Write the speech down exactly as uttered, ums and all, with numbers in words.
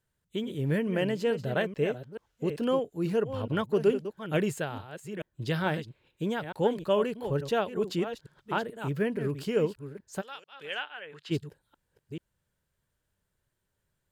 ᱤᱧ event manager ᱫᱟᱨᱟᱭᱛᱮ ᱩᱛᱱᱟᱹᱣ ᱩᱭᱦᱟᱹᱨ ᱵᱷᱟᱵᱱᱟ ᱠᱚᱫᱚᱧ ᱟᱹᱲᱤᱥᱟᱜᱼᱟ, ᱡᱟᱦᱟᱸᱭ ᱤᱧᱟᱹᱜ ᱠᱚᱢ ᱠᱟᱹᱣᱰᱤ ᱠᱷᱚᱨᱪᱟ ᱩᱪᱤᱛ ᱟᱨ ᱤᱵᱷᱮᱱᱴ ᱨᱩᱠᱷᱤᱭᱟᱹᱣ ᱥᱟᱞᱟᱜ ᱯᱮᱲᱟᱜ ᱩᱪᱤᱛ ᱾